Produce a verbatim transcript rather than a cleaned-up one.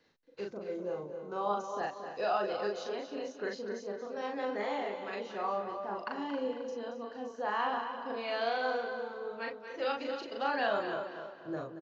Eu também não. Nossa, eu olha, eu tinha aqueles crushes, assim, quando eu era, né, mais jovem e tal. "Ai, um dia eu vou casar com coreano, vai ser uma vida tipo dorama". Não.